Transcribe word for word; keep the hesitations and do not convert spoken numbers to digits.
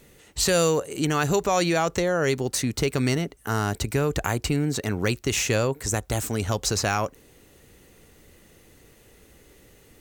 So, you know, I hope all you out there are able to take a minute uh, to go to iTunes and rate this show, because that definitely helps us out.